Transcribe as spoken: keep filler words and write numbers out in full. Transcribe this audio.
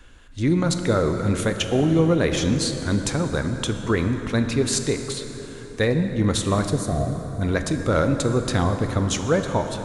You must go and fetch all your relations and tell them to bring plenty of sticks. Then you must light a fire and let it burn till the tower becomes red hot.